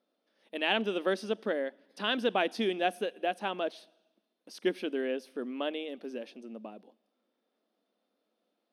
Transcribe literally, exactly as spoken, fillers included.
and add them to the verses of prayer, times it by two, and that's the, that's how much scripture there is for money and possessions in the Bible.